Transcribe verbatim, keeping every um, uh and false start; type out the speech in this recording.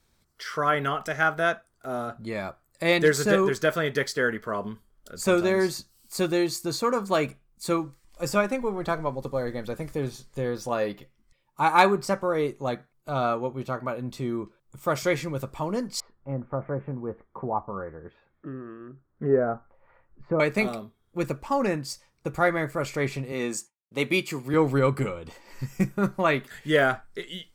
try not to have that. Uh, yeah, and there's so, a there's definitely a dexterity problem. So sometimes. there's so there's the sort of like so so I think when we're talking about multiplayer games, I think there's there's like I, I would separate like uh, what we're talking about into frustration with opponents and frustration with cooperators. Mm. Yeah. So I think um, with opponents, the primary frustration is they beat you real, real good. Like, yeah,